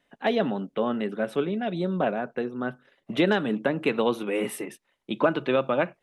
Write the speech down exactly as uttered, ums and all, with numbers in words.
Hay a montones, gasolina bien barata, es más, lléname el tanque dos veces. ¿Y cuánto te va a pagar?